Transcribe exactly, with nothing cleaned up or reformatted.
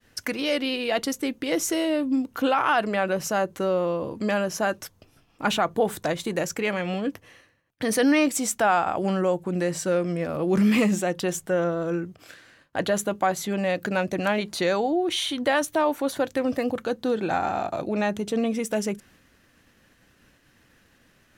Scrierii acestei piese clar mi-a lăsat, uh, mi-a lăsat așa pofta, știi, de a scrie mai mult. Însă nu exista un loc unde să-mi urmez această, această pasiune când am terminat liceu și de asta au fost foarte multe încurcături. La U N A T C nu exista secție.